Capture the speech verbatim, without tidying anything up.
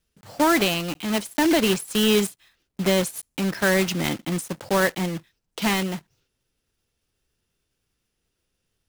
supporting. And if somebody sees this encouragement and support and can